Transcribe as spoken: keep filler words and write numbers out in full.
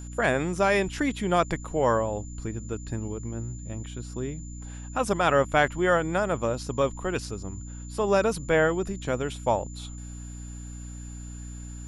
"Friends, I entreat you not to quarrel," pleaded the Tin Woodman anxiously. "As a matter of fact, we are none of us above criticism, so let us bear with each other's faults."